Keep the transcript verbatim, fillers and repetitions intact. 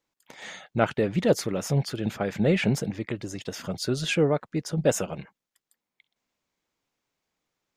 Nach der Wiederzulassung zu den Five Nations entwickelte sich das französische Rugby zum Besseren.